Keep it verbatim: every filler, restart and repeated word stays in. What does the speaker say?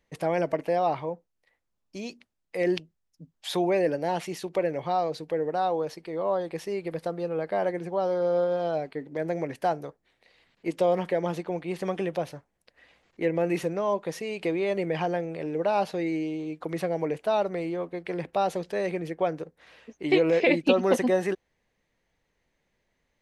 estaba en la parte de abajo y él sube de la nada así súper enojado, súper bravo, así que, oye, que sí, que me están viendo la cara, que no sé cuál, que me andan molestando. Y todos nos quedamos así como que, ¿y este man qué le pasa? Y el man dice, no, que sí, que viene y me jalan el brazo y comienzan a molestarme y yo, ¿qué, qué les pasa a ustedes? Que ni sé cuánto. Y yo le, y todo el mundo se queda así